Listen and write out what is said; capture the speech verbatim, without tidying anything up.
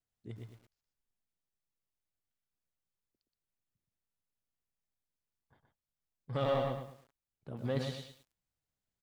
إيه. اه. طب ماشي.